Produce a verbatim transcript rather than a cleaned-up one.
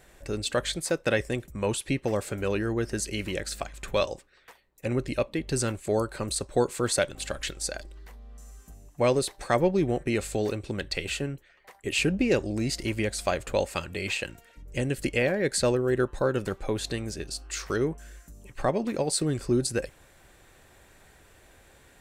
The instruction set that I think most people are familiar with is A V X five twelve, and with the update to Zen four comes support for said instruction set. While this probably won't be a full implementation, it should be at least A V X five twelve Foundation, and if the A I Accelerator part of their postings is true, it probably also includes the